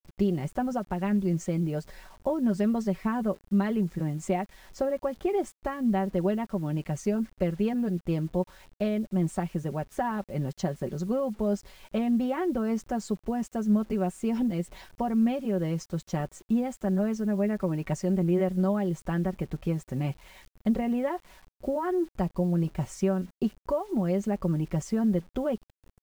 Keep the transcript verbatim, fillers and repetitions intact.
estamos apagando incendios o nos hemos dejado mal influenciar sobre cualquier estándar de buena comunicación, perdiendo el tiempo en mensajes de WhatsApp, en los chats de los grupos, enviando estas supuestas motivaciones por medio de estos chats. Y esta no es una buena comunicación de líder, no al estándar que tú quieres tener. En realidad, ¿cuánta comunicación y cómo es la comunicación de tu equipo